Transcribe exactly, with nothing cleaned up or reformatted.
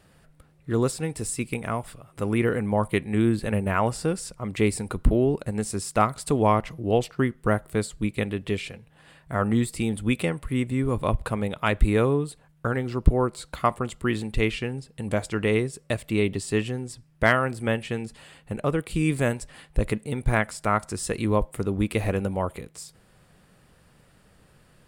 You're listening to Seeking Alpha, the leader in market news and analysis. I'm Jason Kapoor, and this is Stocks to Watch Wall Street Breakfast Weekend Edition, our news team's weekend preview of upcoming I P Os, earnings reports, conference presentations, investor days, F D A decisions, Barron's mentions, and other key events that could impact stocks to set you up for the week ahead in the markets.